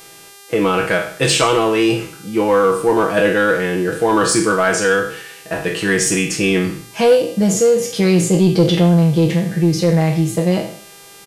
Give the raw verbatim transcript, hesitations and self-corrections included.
Hey Monica, it's Sean Ali, your former editor and your former supervisor at the Curious City team. Hey, this is Curious City digital and engagement producer Maggie Civet.